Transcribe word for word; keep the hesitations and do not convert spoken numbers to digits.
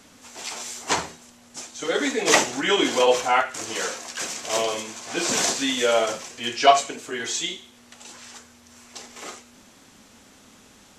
So everything looks really well packed in here. Um, this is the, uh, the adjustment for your seat.